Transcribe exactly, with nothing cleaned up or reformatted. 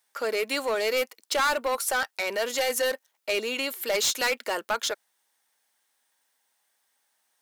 खरेदी वळेरेंत चार बॉक्सां एनर्जायझर एलईडी फ्लॅशलायट घालपाक शकता?